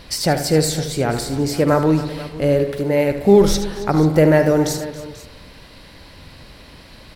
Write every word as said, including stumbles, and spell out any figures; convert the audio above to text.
xarxes socials. Iniciem avui el primer curs amb un tema doncs,